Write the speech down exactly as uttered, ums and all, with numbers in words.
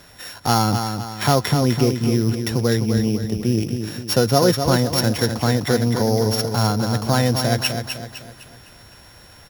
Um, how can we get you to where you need to be? So it's always client-centered, client-driven goals, um, and the client's actually